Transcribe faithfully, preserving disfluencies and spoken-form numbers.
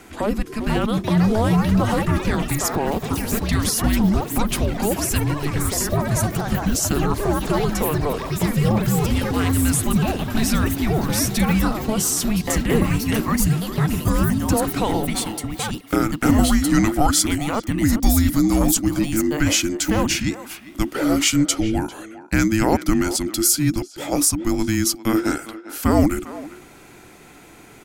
Private cabana online hydrotherapy spa with your swing virtual golf simulators. Visit the fitness center for Peloton run. Available via I M S Limited. Reserve your Studio Plus suite today at earn dot com. At Emory University, we believe in those with the ambition to achieve, the passion to learn, and the optimism to see the possibilities ahead. Founded